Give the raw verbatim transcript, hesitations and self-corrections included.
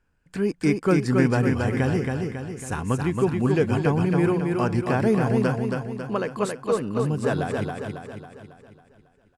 एकल जिम्मेवारी भएकाले सामग्रीको मूल्य घटाउने मेरो अधिकारै नहुँदा मलाई कस्तो नमजा लाग्यो।